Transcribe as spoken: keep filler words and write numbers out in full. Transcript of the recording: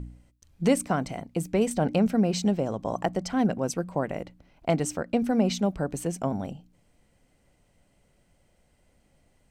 This content is based on information available at the time it was recorded and is for informational purposes only.